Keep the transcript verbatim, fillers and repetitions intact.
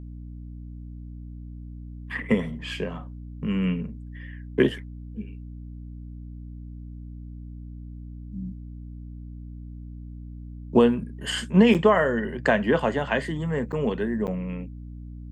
嘿，是啊，嗯，非常嗯，嗯。我是那一段儿感觉好像还是因为跟我的这种